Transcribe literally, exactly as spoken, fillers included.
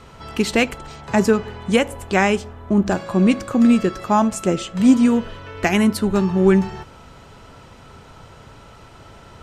gesteckt. Also jetzt gleich unter commitcommunity punkt com slash video deinen Zugang holen